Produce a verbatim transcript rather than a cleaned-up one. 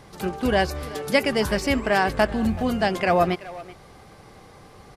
estructures, ja que des de sempre ha estat un punt d'encreuament